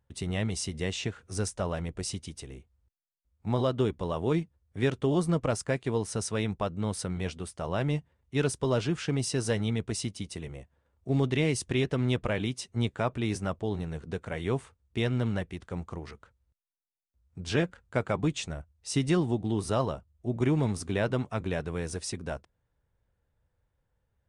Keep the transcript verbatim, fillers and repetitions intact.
тенями сидящих за столами посетителей. Молодой половой виртуозно проскакивал со своим подносом между столами и расположившимися за ними посетителями, умудряясь при этом не пролить ни капли из наполненных до краев пенным напитком кружек. Джек, как обычно, сидел в углу зала, угрюмым взглядом оглядывая завсегдат.